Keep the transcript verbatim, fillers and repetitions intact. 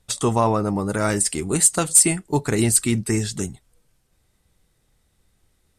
гостювала на монреальській виставці «Український тиждень».